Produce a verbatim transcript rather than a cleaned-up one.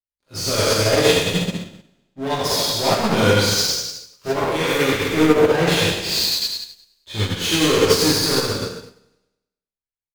Association wants one nurse for every four patients to ensure the system